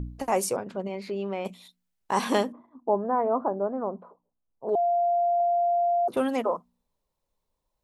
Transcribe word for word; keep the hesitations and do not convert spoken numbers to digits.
太喜欢春天，是因为，我们那儿有很多那种兔就是那种